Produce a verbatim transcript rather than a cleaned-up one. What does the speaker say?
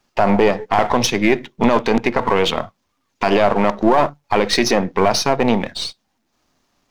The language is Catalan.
també ha aconseguit una autèntica proesa: tallar una cua a l'exigent plaça de Nimes.